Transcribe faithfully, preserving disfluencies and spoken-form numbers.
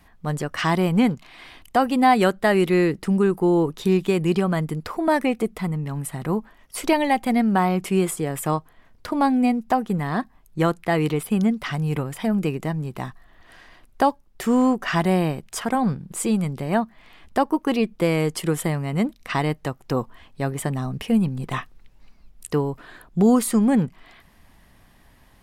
먼저 가래는 떡이나 엿 따위를 둥글고 길게 느려 만든 토막을 뜻하는 명사로 수량을 나타내는 말 뒤에 쓰여서 토막낸 떡이나 엿 따위를 세는 단위로 사용되기도 합니다. 떡 두 가래처럼 쓰이는데요. 떡국 끓일 때 주로 사용하는 가래떡도 여기서 나온 표현입니다. 또 모숨은